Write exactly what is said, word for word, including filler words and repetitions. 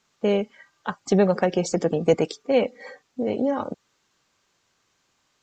で、あ、自分が会計してる時に出てきて、で、いや、